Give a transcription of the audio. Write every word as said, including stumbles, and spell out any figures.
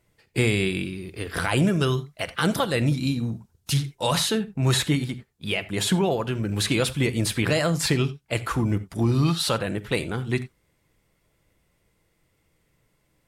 øh, regne med, at andre lande i E U, de også måske ja, bliver sure over det, men måske også bliver inspireret til at kunne bryde sådanne planer lidt